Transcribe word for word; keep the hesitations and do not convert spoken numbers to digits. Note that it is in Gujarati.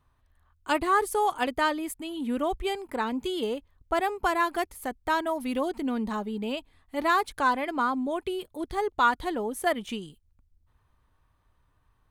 અઢારસો અડતાલીસની યુરોપીયન ક્રાંતિએ પરંપરાગત સત્તાનો વિરોધ નોંધાવીને રાજકારણમાં મોટી ઊથલપાથલો સર્જી.